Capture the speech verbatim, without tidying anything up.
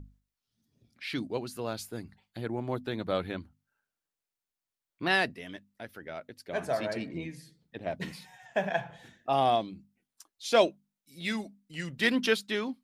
Shoot, what was the last thing? I had one more thing about him. Nah, damn it. I forgot. It's gone. That's all right. He's... It happens. um, so you you didn't just do